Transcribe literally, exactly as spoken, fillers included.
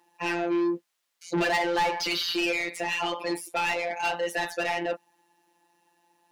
um, what I like to share to help inspire others. That's what I know.